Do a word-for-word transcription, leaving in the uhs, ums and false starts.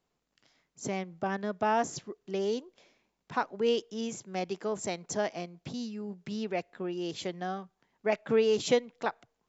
Saint Barnabas Lane Parkway East Medical Centre and P U B Recreational Recreation Club